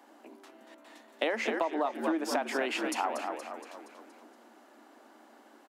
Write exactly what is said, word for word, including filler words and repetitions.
Air should bubble up through the saturation tower.